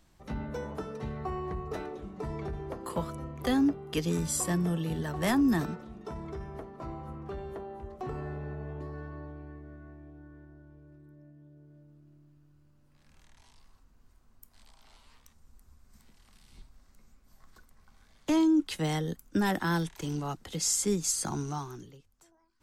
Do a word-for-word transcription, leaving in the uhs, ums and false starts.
Kotten, grisen och lilla vännen. En kväll när allting var precis som vanligt